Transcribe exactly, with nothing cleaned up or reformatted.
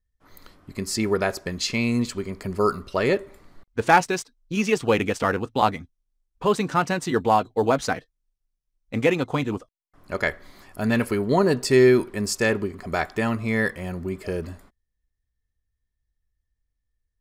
You can see where that's been changed. We can convert and play it. The fastest, easiest way to get started with blogging. Posting content to your blog or website. And getting acquainted with... Okay. And then if we wanted to, instead we can come back down here and we could